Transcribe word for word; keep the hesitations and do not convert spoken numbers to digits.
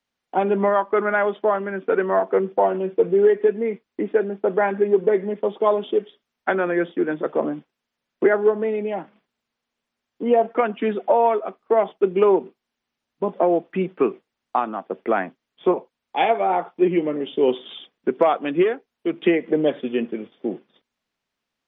And the Moroccan, when I was foreign minister, the Moroccan foreign minister berated me. He said, Mister Brantley, you begged me for scholarships, and none of your students are coming. We have Romania. We have countries all across the globe, but our people are not applying. So I have asked the Human Resource Department here to take the message into the schools.